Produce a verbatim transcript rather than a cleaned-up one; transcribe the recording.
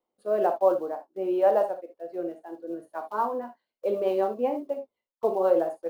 uso de la pólvora debido a las afectaciones tanto en nuestra fauna, el medio ambiente, como de las personas.